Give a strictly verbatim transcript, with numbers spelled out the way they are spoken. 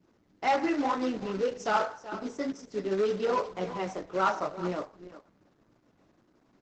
Every morning he wakes up, listens to the radio, and has a glass of milk.